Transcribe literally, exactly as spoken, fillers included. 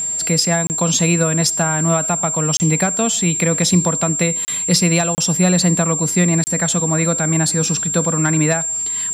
que se han conseguido en esta nueva etapa con los sindicatos y creo que es importante ese diálogo social, esa interlocución y en este caso, como digo, también ha sido suscrito por unanimidad